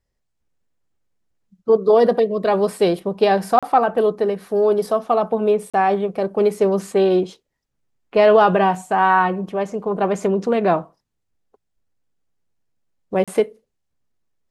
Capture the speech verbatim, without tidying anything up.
Tô doida para encontrar vocês, porque é só falar pelo telefone, só falar por mensagem, eu quero conhecer vocês, quero abraçar, a gente vai se encontrar, vai ser muito legal. Vai ser